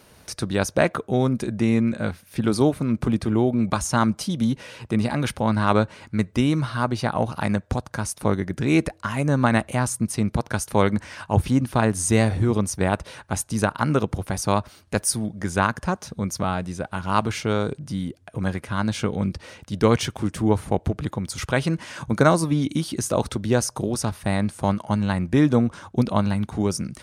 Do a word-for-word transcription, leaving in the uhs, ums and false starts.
Tobias Beck und den äh, Philosophen und Politologen Bassam Tibi, den ich angesprochen habe. Mit dem habe ich ja auch eine Podcast-Folge gedreht, eine meiner ersten zehn Podcast-Folgen. Auf jeden Fall sehr hörenswert, was dieser andere Professor dazu gesagt hat, und zwar diese arabische, die amerikanische und die deutsche Kultur vor Publikum zu sprechen. Und genauso wie ich ist auch Tobias großer Fan von Online-Bildung und Online-Kursen.